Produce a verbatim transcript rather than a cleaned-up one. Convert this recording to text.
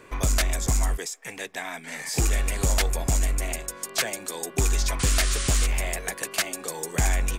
But bands on my wrist and the diamonds. Who that nigga over on that net? Chain go, bullets jumping like the bucket hat like a Kango. Riding